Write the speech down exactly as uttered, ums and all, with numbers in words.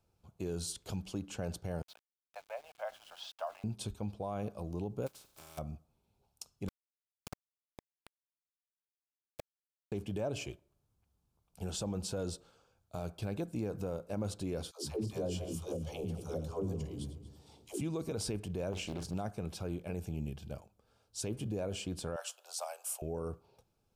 is complete transparency. And manufacturers are starting to comply a little bit. Um, you know, safety data sheet. You know, someone says, uh, "Can I get the uh, the M S D S, the safety data sheet for the paint or for that coating that you're using?" If you look at a safety data sheet, it's not going to tell you anything you need to know. Safety data sheets are actually designed for